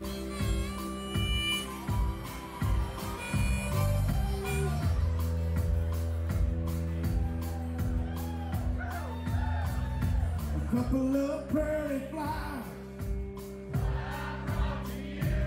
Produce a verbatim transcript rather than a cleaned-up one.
A couple of prairie flowers